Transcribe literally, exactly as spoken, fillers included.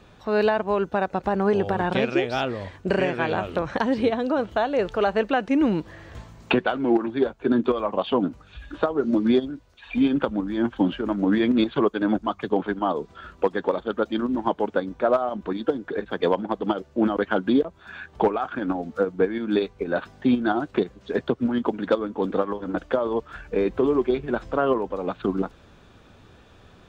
del árbol para Papá Noel oh, y para Reyes. Qué regalo. Regalazo. Qué regalo. Adrián González, Colacel Platinum. ¿Qué tal? Muy buenos días. Tienen toda la razón. Saben muy bien, sienta muy bien, funciona muy bien y eso lo tenemos más que confirmado. Porque Colacel Platinum nos aporta en cada ampollita, en esa que vamos a tomar una vez al día, colágeno eh, bebible, elastina, que esto es muy complicado encontrarlo en el mercado, eh, todo lo que es el astrágalo para las células